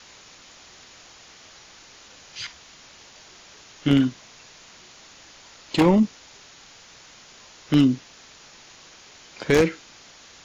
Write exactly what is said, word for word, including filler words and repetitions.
हम्म क्यों? हम्म फिर